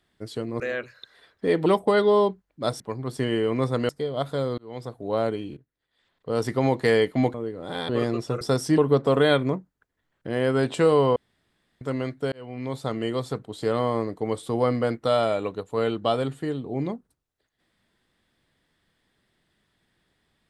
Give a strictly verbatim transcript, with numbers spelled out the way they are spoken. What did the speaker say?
Atención, no. Ver. Sí, pues no juego, así, por ejemplo, si unos amigos que baja, vamos a jugar y pues así como que, como que digo, ah, Por bien, o sea, o cotorreo. sea, sí, por cotorrear, ¿no? Eh, de hecho, recientemente unos amigos se pusieron, como estuvo en venta lo que fue el Battlefield uno.